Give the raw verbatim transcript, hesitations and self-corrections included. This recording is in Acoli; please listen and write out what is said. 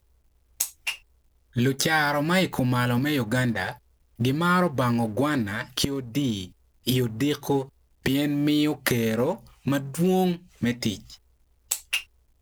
Lucaro ma i kumalo me Uganda gimaro bango gwana ki odi i odiko pien miyo kero madwong me tic.